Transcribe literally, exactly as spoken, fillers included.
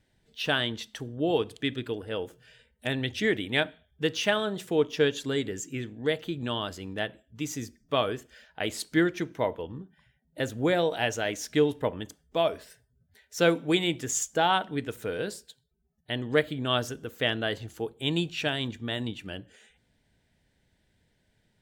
change towards biblical health and maturity. Now, the challenge for church leaders is recognizing that this is both a spiritual problem as well as a skills problem. It's both. So we need to start with the first and recognize that the foundation for any change management